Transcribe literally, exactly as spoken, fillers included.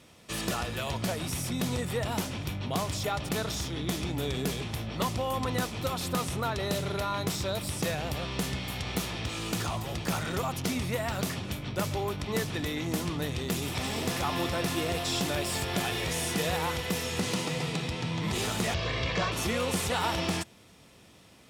В далекой синеве молчат вершины, но помнят то, что знали раньше все. Кому короткий век, да путь не длинный, кому-то вечность в колесе. Мир мне пригодился,